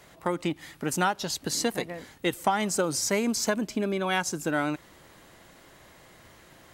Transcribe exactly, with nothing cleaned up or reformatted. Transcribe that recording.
protein, but it's not just specific. It finds those same seventeen amino acids that are on